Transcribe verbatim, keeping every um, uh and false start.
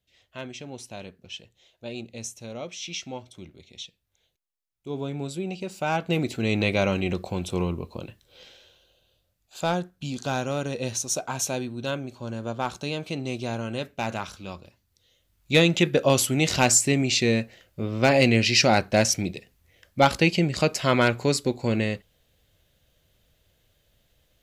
همیشه مضطرب باشه و این اضطراب شش ماه طول بکشه. دومین موضوع اینه که فرد نمیتونه این نگرانی رو کنترل بکنه. فرد بیقرار، احساس عصبی بودن میکنه و وقتایی هم که نگرانه بد اخلاقه، یا اینکه به آسونی خسته میشه و انرژیشو از دست میده. وقتایی که میخواد تمرکز بکنه